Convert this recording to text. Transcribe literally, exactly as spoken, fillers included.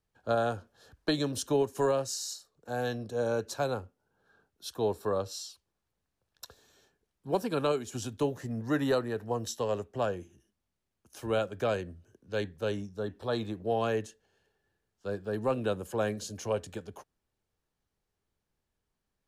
Uh, Bingham scored for us, and uh, Tanner scored for us. One thing I noticed was that Dorking really only had one style of play throughout the game. They they they played it wide. They they rung down the flanks and tried to get the